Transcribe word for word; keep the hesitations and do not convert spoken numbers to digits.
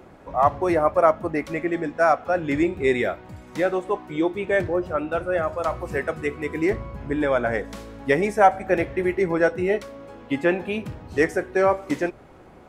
आपको यहाँ पर आपको देखने के लिए मिलता है आपका लिविंग एरिया। यह दोस्तों पीओपी का एक बहुत शानदार सा यहाँ पर आपको सेटअप देखने के लिए मिलने वाला है। यहीं से आपकी कनेक्टिविटी हो जाती है किचन की। देख सकते हो आप किचन